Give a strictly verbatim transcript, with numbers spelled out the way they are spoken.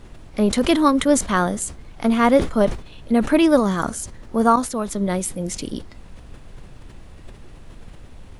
and he took it home to his palace and had it put in a pretty little house with all sorts of nice things to eat.